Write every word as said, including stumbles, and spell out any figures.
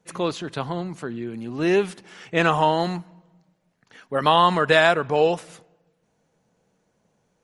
closer to home for you, and you lived in a home where mom or dad or both